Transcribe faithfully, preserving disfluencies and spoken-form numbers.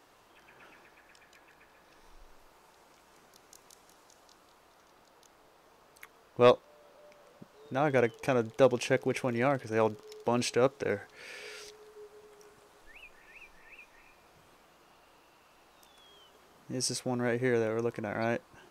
Well, now I gotta kind of double check which one you are because they all bunched up there. Is this one right here that we're looking at, right?